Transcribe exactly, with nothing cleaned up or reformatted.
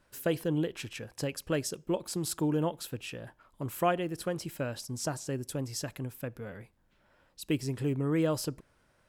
Faith and Literature takes place at Bloxham School in Oxfordshire on Friday the twenty-first and Saturday the twenty-second of February. Speakers include Marie Elsa